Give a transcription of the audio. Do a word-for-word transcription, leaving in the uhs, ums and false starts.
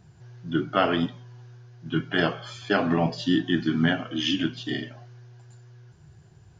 de Paris, de père Ferblantier et de mère Giletière.